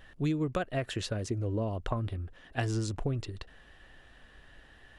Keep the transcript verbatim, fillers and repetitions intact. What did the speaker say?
We were but exercising the law upon him, as is appointed.